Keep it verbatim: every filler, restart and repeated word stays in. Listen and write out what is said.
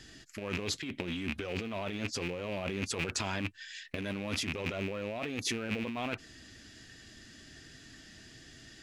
for those people. You build an audience, a loyal audience over time. And then once you build that loyal audience, you're able to monetize